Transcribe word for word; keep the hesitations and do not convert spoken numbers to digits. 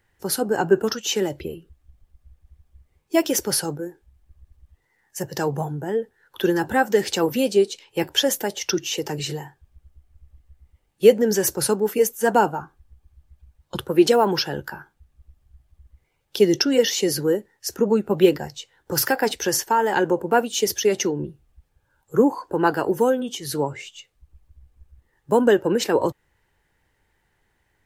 Sposoby, aby poczuć się lepiej. Jakie sposoby? Zapytał Bąbel, który naprawdę chciał wiedzieć, jak przestać czuć się tak źle. Jednym ze sposobów jest zabawa, odpowiedziała Muszelka. Kiedy czujesz się zły, spróbuj pobiegać, poskakać przez fale albo pobawić się z przyjaciółmi. Ruch pomaga uwolnić złość. Bąbel pomyślał o